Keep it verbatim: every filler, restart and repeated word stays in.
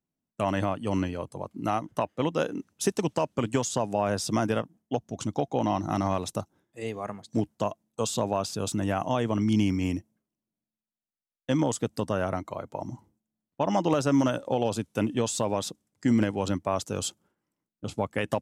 Tämä on ihan jonninjoutavat. Nämä tappelut, sitten kun tappelut jossain vaiheessa, mä en tiedä loppuuko ne kokonaan N H L:stä. Ei varmasti. Mutta jossain vaiheessa, jos ne jää aivan minimiin, en mä usko, että tota jäädään kaipaamaan. Varmaan tulee semmoinen olo sitten jossain vaiheessa kymmenen vuosien päästä, jos, jos vaikka ei